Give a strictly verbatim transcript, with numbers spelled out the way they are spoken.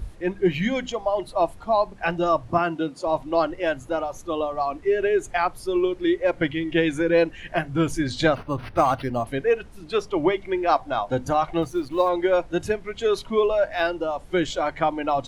in huge amounts of cob and the abundance of non-eds that are still around. It is absolutely epic in K Z N, and this is just the starting of it. It's just awakening up now. The darkness is longer, the temperature is cooler, and the fish are coming out